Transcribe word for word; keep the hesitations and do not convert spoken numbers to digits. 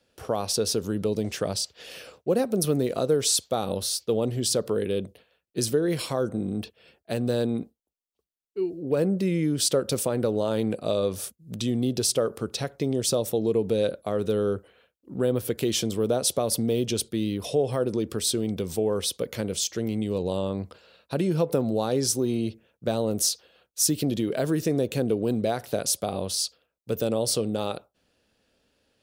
process of rebuilding trust. What happens when the other spouse, the one who's separated, is very hardened? And then when do you start to find a line of, do you need to start protecting yourself a little bit? Are there ramifications where that spouse may just be wholeheartedly pursuing divorce, but kind of stringing you along? How do you help them wisely balance seeking to do everything they can to win back that spouse, but then also not